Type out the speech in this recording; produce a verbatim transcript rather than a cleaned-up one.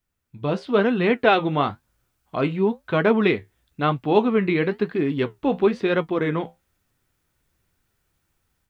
Bus வர late ஆகுமா? ஐயோ கடவுளே, நான் போக வேண்டிய இடத்துக்கு எப்போ போய் சேரப் போறேனோ?